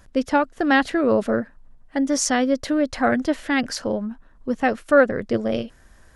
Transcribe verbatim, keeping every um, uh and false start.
They talked the matter over and decided to return to Frank's home without further delay.